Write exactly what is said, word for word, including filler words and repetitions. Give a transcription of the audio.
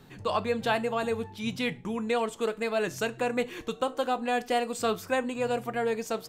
तो अभी हम जाने वाले वो चीजें ढूंढने और उसको रखने वाले सर्कल में। तो तब तक आपने यार चैनल को सब्सक्राइब नहीं किया तो फटाफट सब्सक्राइब